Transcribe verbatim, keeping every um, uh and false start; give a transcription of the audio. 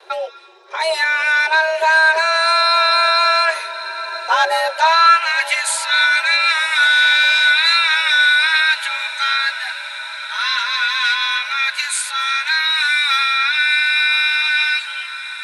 حي على الفلاح قد قامت الصلاة قد قامت الصلاة